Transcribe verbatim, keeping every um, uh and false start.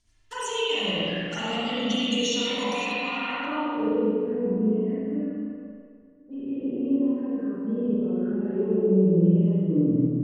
Assim, é. Até mesmo de deixar em qualquer quarto, eu descarto direto. E, e, e na casa sozinha, em sua casa, eu comigo mesmo.